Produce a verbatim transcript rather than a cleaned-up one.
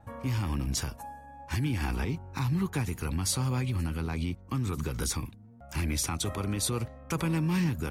यहाँ हुनुहुन्छ। हामी यहाँलाई हाम्रो कार्यक्रममा सहभागी हुनका लागि अनुरोध गर्दछौं। हामी साँचो परमेश्वर तपाईलाई माया